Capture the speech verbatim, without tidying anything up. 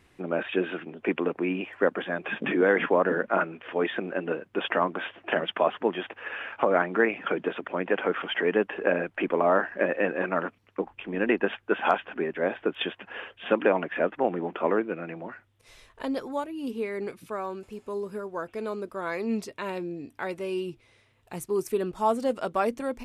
the messages of the people that we represent to Irish Water and voicing in the, the strongest terms possible just how angry, how disappointed, how frustrated uh, people are uh, in, in our local community. This this has to be addressed. It's just simply unacceptable, and we won't tolerate it anymore. And what are you hearing from people who are working on the ground? Um, are they, I suppose, feeling positive about the repair